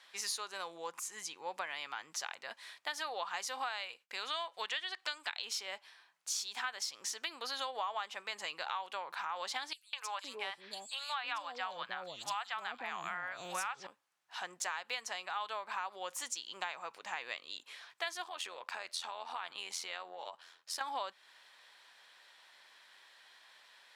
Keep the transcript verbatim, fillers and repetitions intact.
其实说真的，我自己我本人也蛮宅的，但是我还是会，比如说，我觉得就是更改一些其他的形式，并不是说我要完全变成一个 outdoor 咖。我相信，如果今天因为要我交我男，我要交男朋友而我要很宅变成一个 outdoor 咖，我自己应该也会不太愿意。但是或许我可以抽换一些我生活。